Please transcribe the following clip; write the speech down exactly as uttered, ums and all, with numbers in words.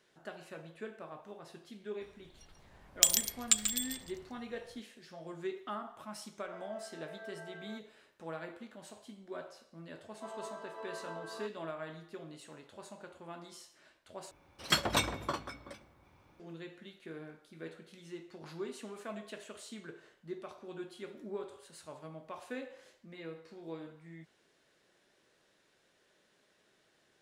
tarif habituel par rapport à ce type de réplique. Alors du point de vue des points négatifs, je vais en relever un principalement, c'est la vitesse des billes pour la réplique en sortie de boîte. On est à trois cent soixante F P S annoncé, dans la réalité on est sur les trois cent quatre-vingt-dix, trois cents pour une réplique qui va être utilisée pour jouer. Si on veut faire du tir sur cible, des parcours de tir ou autre, ça sera vraiment parfait, mais pour du